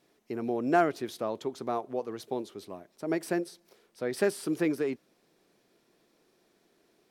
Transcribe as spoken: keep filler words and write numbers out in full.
in a more narrative style, talks about what the response was like. Does that make sense? So he says some things that he